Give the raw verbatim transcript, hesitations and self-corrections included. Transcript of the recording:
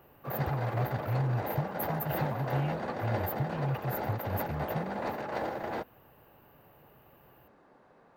Auf den Paragraphen hundertfünfundzwanzig V A G, wenn du das googeln möchtest, kannst du das gerne tun.